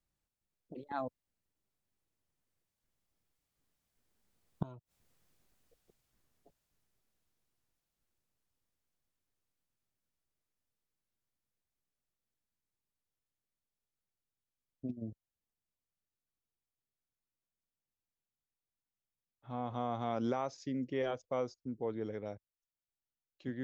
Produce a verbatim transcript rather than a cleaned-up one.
बढ़िया हो। हाँ। हम्म। हाँ हाँ हाँ, लास्ट सीन के आसपास तुम पहुंच गए लग रहा है। क्योंकि